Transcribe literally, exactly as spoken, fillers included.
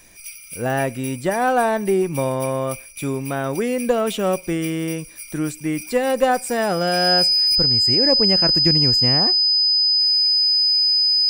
Lagi jalan di mall, cuma window shopping, terus dicegat sales. Permisi, udah punya kartu Joniusnya?